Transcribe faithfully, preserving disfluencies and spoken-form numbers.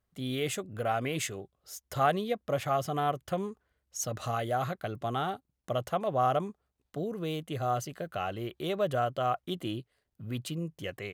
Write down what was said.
तीयेषु ग्रामेषु स्थानीयप्रशासनार्थं सभायाः कल्पना प्रथमवारं पूर्वेतिहासिककाले एव जाता इति विचिन्त्यते।